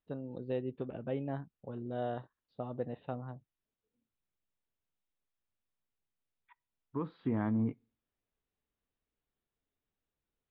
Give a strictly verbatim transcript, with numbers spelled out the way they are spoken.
المؤذية دي تبقى باينة ولا صعب نفهمها؟ بص يعني